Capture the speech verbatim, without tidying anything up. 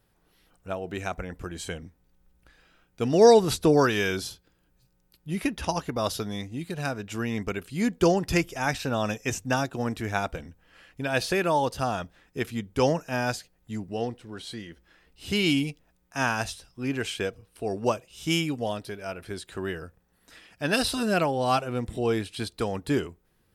That will be happening pretty soon. The moral of the story is you can talk about something, you can have a dream, but if you don't take action on it, it's not going to happen. You know, I say it all the time. If you don't ask, you won't receive. He asked leadership for what he wanted out of his career. And that's something that a lot of employees just don't do.